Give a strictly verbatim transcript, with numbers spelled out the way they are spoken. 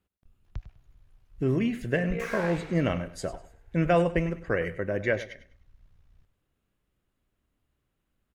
The leaf then curls in on itself, enveloping the prey for digestion.